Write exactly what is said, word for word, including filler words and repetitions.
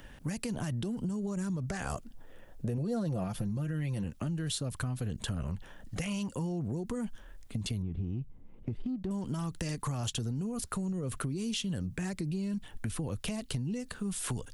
Reckon I don't know what I'm about." Then wheeling off and muttering in an under-self-confident tone, "Dang old Roper," continued he, "if he don't knock that cross to the north corner of creation and back again before a cat can lick her foot."